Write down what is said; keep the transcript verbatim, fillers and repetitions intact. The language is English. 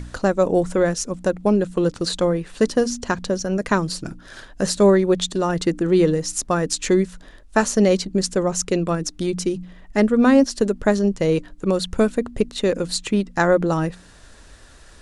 clever authoress of that wonderful little story Flitters, Tatters and the Counsellor, a story which delighted the realists by its truth, fascinated Mister Ruskin by its beauty, and remains to the present day the most perfect picture of street Arab life.